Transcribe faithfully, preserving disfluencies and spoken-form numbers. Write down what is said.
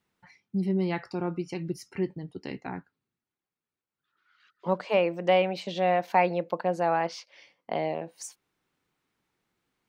nie wiemy jak to robić, jak być sprytnym tutaj, tak? Okej, wydaje mi się, że fajnie pokazałaś e, w